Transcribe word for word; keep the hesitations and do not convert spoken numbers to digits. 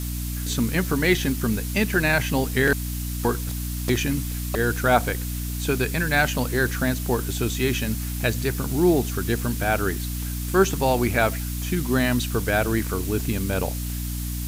some information from the International Air Transport Association air traffic. So the International Air Transport Association has different rules for different batteries. First of all, we have two grams per battery for lithium metal.